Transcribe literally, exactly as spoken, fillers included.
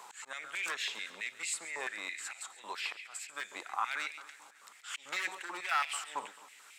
სინამდვილეში ნებისმიერი სასკოლო შეფასებები არის სუბიექტური და აბსურდული.